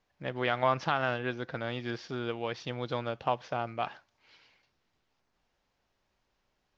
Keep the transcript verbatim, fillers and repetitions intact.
那部《阳光灿烂的日子》可能一直是我心目中的 top 三吧。